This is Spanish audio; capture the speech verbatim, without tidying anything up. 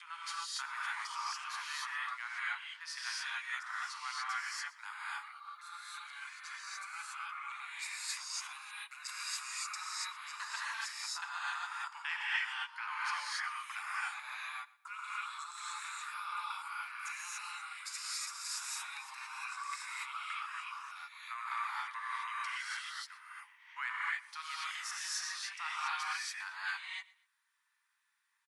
Bueno, entonces